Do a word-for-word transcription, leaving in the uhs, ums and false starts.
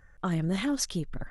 I am the housekeeper.